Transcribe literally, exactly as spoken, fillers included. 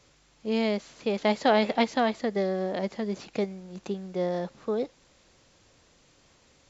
Yes, yes, I saw I, I saw I saw the I saw the chicken eating the food.